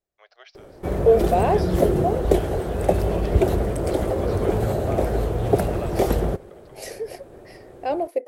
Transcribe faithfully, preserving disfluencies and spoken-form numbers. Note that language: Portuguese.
Muito gostoso. Por baixo? Eu não fico